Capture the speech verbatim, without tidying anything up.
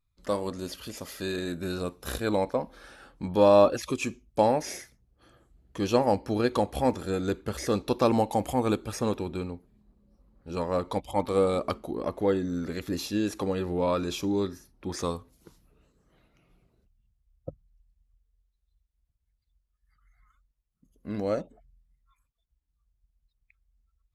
Tarot de l'esprit, ça fait déjà très longtemps. Bah, est-ce que tu penses que genre on pourrait comprendre les personnes, totalement comprendre les personnes autour de nous? Genre euh, comprendre euh, à, quoi à quoi ils réfléchissent, comment ils voient les choses, tout ça. Ouais.